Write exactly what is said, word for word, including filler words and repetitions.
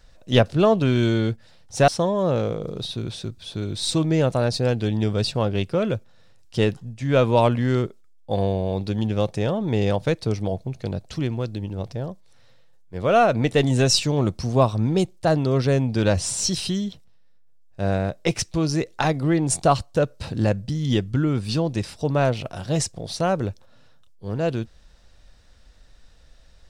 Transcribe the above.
Il y a plein de... C'est intéressant, euh, ce, ce, ce sommet international de l'innovation agricole qui a dû avoir lieu en deux mille vingt et un, mais en fait, je me rends compte qu'il y en a tous les mois de deux mille vingt et un. Mais voilà, méthanisation, le pouvoir méthanogène de la SIFI, euh, exposé à Green Startup, la bille bleue, viande et fromage responsable. On a de...